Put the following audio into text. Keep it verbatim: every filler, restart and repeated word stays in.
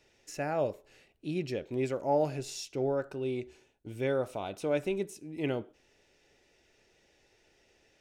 South, Egypt. And these are all historically verified. So I think it's, you know,